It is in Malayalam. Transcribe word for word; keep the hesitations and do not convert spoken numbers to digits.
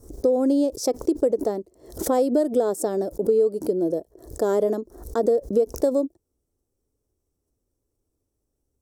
തോണിയെ ശക്തിപ്പെടുത്താൻ ഫൈബർ ഗ്ലാസാണ് ഉപയോഗിക്കുന്നത്. കാരണം അത് വ്യക്തവും